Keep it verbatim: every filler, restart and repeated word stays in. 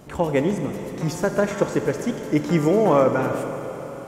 micro-organismes qui s'attachent sur ces plastiques et qui vont euh, ben,